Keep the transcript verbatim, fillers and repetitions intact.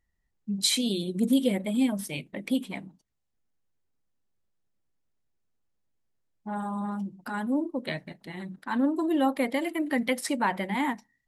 जी, विधि कहते हैं उसे, पर ठीक है। आ, कानून को क्या कहते हैं? कानून को भी लॉ कहते हैं, लेकिन कंटेक्स्ट की बात है ना यार।